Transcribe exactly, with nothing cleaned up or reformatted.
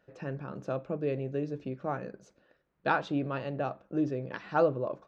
ten pounds, so I'll probably only lose a few clients. But actually, you might end up losing a hell of a lot of